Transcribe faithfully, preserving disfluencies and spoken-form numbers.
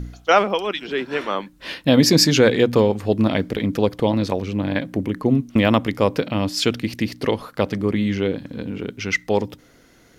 Práve hovorím, že ich nemám. Ja myslím si, že je to vhodné aj pre intelektuálne založené publikum. Ja napríklad z všetkých tých troch kategórií, že, že, že šport,